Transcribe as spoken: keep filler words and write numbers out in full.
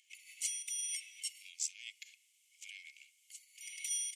Mozaik vremena.